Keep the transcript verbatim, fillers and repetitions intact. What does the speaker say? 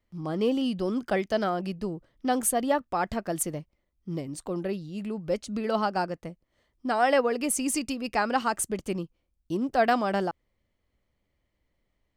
ಮನೆಲಿ ಇದೊಂದ್ ಕಳ್ತನ ಆಗಿದ್ದು ನಂಗ್ ಸರ್ಯಾಗ್ ಪಾಠ ಕಲ್ಸಿದೆ, ನೆನ್ಸ್‌ಕೊಂಡ್ರೆ ಈಗ್ಲೂ ಬೆಚ್ಚ ಬೀಳೋ ಹಾಗ್ ಆಗತ್ತೆ. ನಾಳೆ ಒಳ್ಗೆ ಸಿ.ಸಿ.ಟಿ.ವಿ. ಕ್ಯಾಮೆರಾ ಹಾಕ್ಸ್‌ಬಿಡ್ತೀನಿ, ಇನ್ ತಡ ಮಾಡಲ್ಲ.